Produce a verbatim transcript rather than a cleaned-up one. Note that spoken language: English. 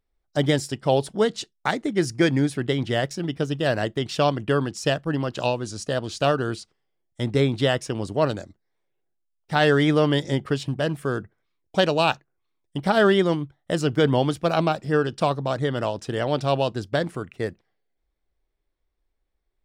against the Colts, which I think is good news for Dane Jackson because, again, I think Sean McDermott sat pretty much all of his established starters, and Dane Jackson was one of them. Kaiir Elam and, and Christian Benford played a lot. And Kaiir Elam has some good moments, but I'm not here to talk about him at all today. I want to talk about this Benford kid.